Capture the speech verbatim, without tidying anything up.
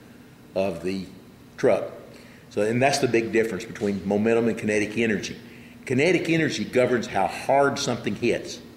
of the truck. So, and that's the big difference between momentum and kinetic energy. Kinetic energy governs how hard something hits.